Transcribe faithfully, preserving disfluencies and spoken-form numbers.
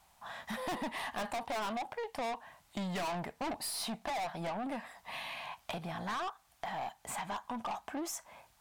un tempérament plutôt yang ou super yang, et bien là, euh, ça va encore plus